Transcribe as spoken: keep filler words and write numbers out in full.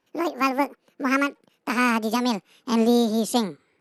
Lloyd Valberg, Muhammad Taha Haji Jamil, and Lee Hee Seng.